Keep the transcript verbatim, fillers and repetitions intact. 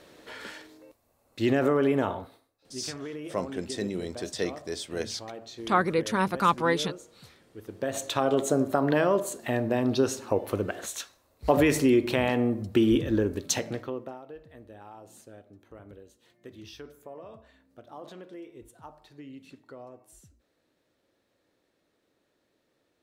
You never really know. You can really from continuing to take this risk. Targeted traffic operations. With the best titles and thumbnails, and then just hope for the best. Obviously, you can be a little bit technical about it, and there are certain parameters that you should follow, but ultimately it's up to the YouTube gods